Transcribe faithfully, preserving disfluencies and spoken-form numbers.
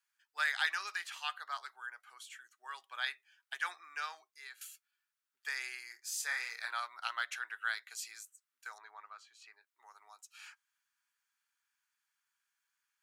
Like, I know that they talk about, like, we're in a post-truth world, but I, I don't know if they say, and um, I might turn to Greg because he's the only one of us who's seen it more than once.